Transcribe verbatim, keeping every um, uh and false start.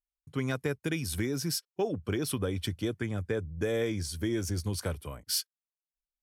em até três vezes ou o preço da etiqueta em até dez vezes nos cartões.